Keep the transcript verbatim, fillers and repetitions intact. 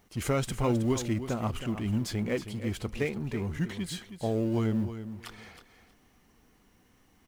De første par uger skete der absolut ingenting. Alt gik efter planen, det var hyggeligt, og øhm,